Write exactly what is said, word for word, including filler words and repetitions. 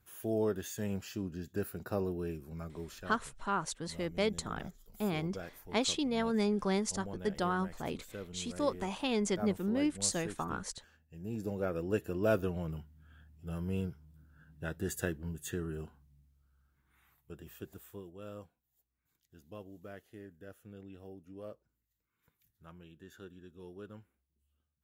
four of the same shoe, just different colorways when I go shopping. Half past was her bedtime, and as she now and then glanced up at the dial plate, she thought the hands had never moved so fast. And these don't got a lick of leather on them. You know what I mean? Got this type of material. But they fit the foot well. This bubble back here definitely holds you up. And I made this hoodie to go with them.